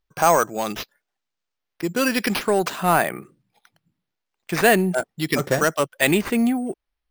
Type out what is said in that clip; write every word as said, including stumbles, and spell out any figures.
powered ones, the ability to control time. Because then you can okay. prep up anything you